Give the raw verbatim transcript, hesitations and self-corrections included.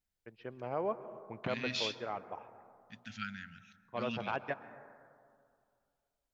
بنشم هوا ونكمل ماشي، فواتير على البحر. اتفقنا يا معلم، خلاص يلا بينا. هتعدي.